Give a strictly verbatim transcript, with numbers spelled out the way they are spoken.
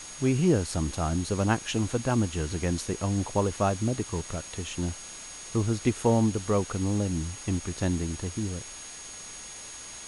We hear sometimes of an action for damages against the unqualified medical practitioner who has deformed a broken limb in pretending to heal it.